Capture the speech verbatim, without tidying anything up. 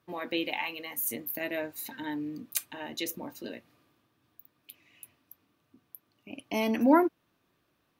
more beta agonists instead of um, uh, just more fluid. And more